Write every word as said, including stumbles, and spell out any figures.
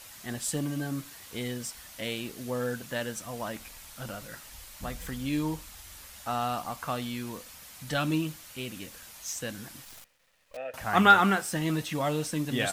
and a synonym is a word that is alike another. Like for you, uh, I'll call you dummy, idiot, synonym. Uh, I'm not. I'm not saying that you are those things. I'm yeah. just